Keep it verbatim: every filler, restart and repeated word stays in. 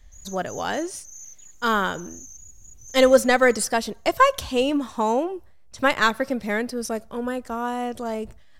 what it was. Um, and it was never a discussion. If I came home to my African parents who was like, oh my God, like,